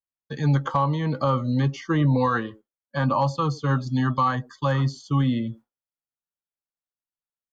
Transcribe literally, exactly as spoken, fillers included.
in the commune of Mitry Mory, and also serves nearby Claye-Souilly.